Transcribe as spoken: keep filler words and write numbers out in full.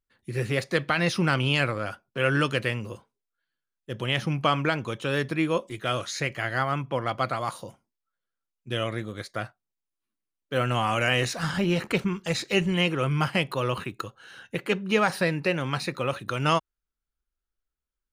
Y te decía, este pan es una mierda, pero es lo que tengo. Le ponías un pan blanco hecho de trigo y claro, se cagaban por la pata abajo de lo rico que está. Pero no, ahora es, ay, es que es, es, es negro, es más ecológico. Es que lleva centeno, es más ecológico. No.